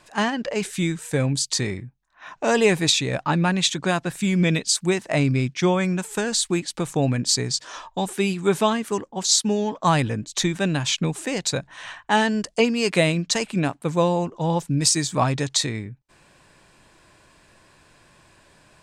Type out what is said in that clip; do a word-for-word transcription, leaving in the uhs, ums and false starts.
and a few films too. Earlier this year, I managed to grab a few minutes with Amy during the first week's performances of the revival of Small Island to the National Theatre, and Amy again taking up the role of Missus Ryder too.